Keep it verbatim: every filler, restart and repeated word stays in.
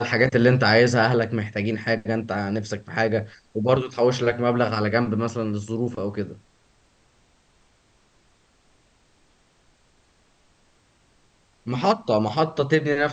الحاجات اللي انت عايزها، اهلك محتاجين حاجة، انت نفسك في حاجة، وبرضه تحوش لك مبلغ على جنب مثلا للظروف او كده. محطة محطة تبني